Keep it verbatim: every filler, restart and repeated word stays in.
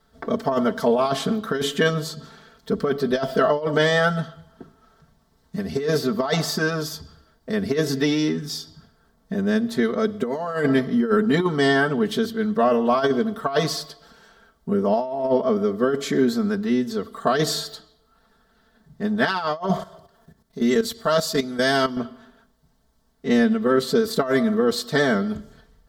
upon the Colossian Christians to put to death their old man and his vices and his deeds, and then to adorn your new man, which has been brought alive in Christ, with all of the virtues and the deeds of Christ. And now he is pressing them in verses, starting in verse ten,